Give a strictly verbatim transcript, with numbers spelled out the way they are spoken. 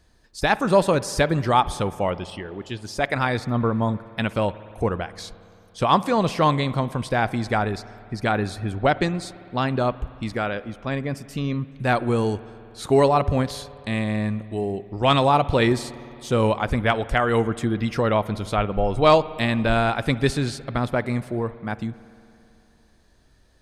Stafford's also had seven drops so far this year, which is the second highest number among N F L quarterbacks. So I'm feeling a strong game coming from Staffy. He's got his he's got his his weapons lined up. He's got a he's playing against a team that will score a lot of points and will run a lot of plays. So I think that will carry over to the Detroit offensive side of the ball as well. And uh, I think this is a bounce back game for Matthew